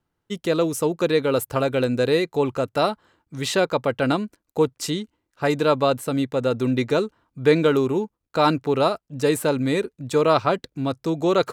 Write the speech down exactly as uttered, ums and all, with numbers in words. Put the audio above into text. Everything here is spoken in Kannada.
ಈ ಕೆಲವು ಸೌಕರ್ಯಗಳ ಸ್ಥಳಗಳೆಂದರೆ ಕೋಲ್ಕತ್ತಾ, ವಿಶಾಖಪಟ್ಟಣಂ, ಕೊಚ್ಚಿ, ಹೈದರಾಬಾದ್ ಸಮೀಪದ ದುಂಡಿಗಲ್, ಬೆಂಗಳೂರು, ಕಾನ್ಪುರ, ಜೈಸಲ್ಮೇರ್, ಜೊರಾಹಟ್ ಮತ್ತು ಗೋರಖ್